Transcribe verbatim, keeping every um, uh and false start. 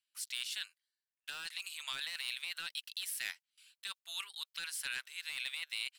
station Darjeeling Himalaya railway दा इक हिस्सा ऐ ते पूर्व उत्तर सरहदी रेलवे दे